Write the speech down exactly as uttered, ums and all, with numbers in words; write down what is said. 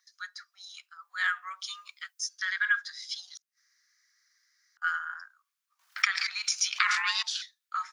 but we uh, were working at the level of the field. Uh, calculated the average of